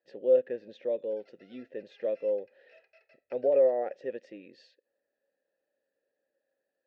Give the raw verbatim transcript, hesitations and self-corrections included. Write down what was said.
to workers in struggle, to the youth in struggle, and what are our activities